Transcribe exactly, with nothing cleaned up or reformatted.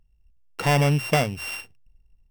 common sense